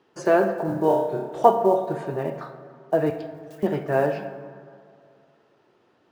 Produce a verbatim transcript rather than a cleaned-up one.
La façade comporte trois portes-fenêtres avec premier étage